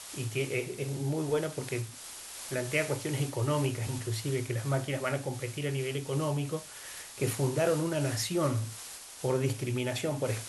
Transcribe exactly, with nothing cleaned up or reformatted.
y tiene, es muy bueno porque plantea cuestiones económicas, inclusive que las máquinas van a competir a nivel económico, que fundaron una nación por discriminación, por